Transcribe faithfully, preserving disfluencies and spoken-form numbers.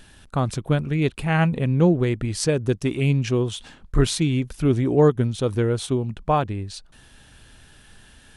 Consequently, it can in no way be said that the angels perceive through the organs of their assumed bodies.